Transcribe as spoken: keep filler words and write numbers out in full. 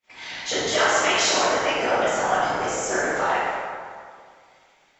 should just make sure that they go to someone who is certified.